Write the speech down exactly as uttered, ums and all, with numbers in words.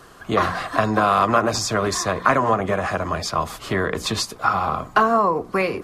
Yeah, and uh, I'm not necessarily saying... I don't want to get ahead of myself here. It's just... Uh... Oh, wait.